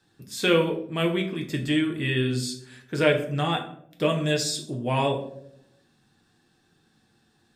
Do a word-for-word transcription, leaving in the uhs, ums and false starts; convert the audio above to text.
So my weekly to-do is, because I've not done this while